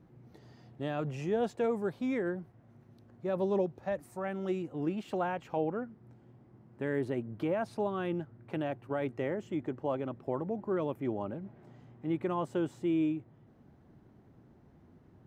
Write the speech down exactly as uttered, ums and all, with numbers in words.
Now just over here, you have a little pet-friendly leash latch holder. There is a gas line connect right there, so you could plug in a portable grill if you wanted. And you can also see